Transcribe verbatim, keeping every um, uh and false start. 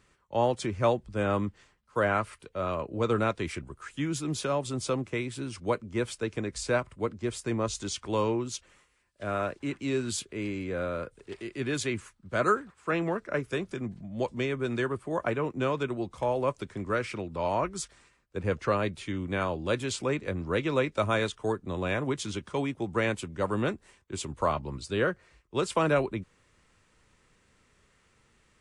all to help them craft uh, whether or not they should recuse themselves in some cases, what gifts they can accept, what gifts they must disclose. Uh, it is a uh, it is a f- better framework, I think, than what may have been there before. I don't know that it will call up the congressional dogs that have tried to now legislate and regulate the highest court in the land, which is a co-equal branch of government. There's some problems there. Let's find out what...